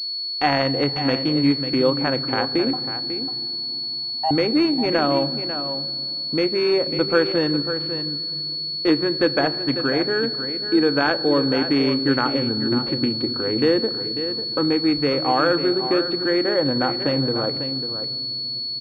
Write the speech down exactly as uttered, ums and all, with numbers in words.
and it's making you feel kind of crappy, maybe, you know, maybe the person isn't the best degrader, either that or maybe you're not in the mood to be degraded, or maybe they are a really good degrader and they're not saying the right